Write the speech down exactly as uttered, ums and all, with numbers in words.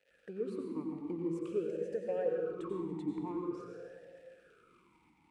The Ursulpop in this case is divided between the two parties.